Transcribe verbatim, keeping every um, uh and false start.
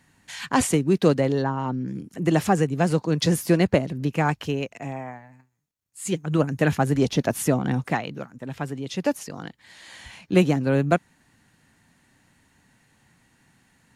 A seguito della, della fase di vasocongestione pelvica che eh, si ha durante la fase di eccitazione, ok? Durante la fase di eccitazione le ghiandole del bar-